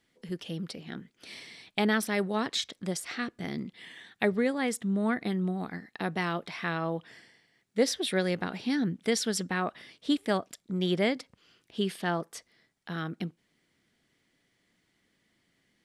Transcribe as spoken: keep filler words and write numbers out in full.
who came to him. And as I watched this happen, I realized more and more about how this was really about him. This was about, he felt needed. He felt um, important.